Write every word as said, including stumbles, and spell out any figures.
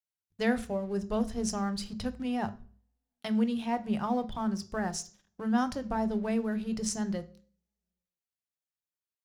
Therefore with both his arms he took me up, and when he had me all upon his breast, remounted by the way where he descended,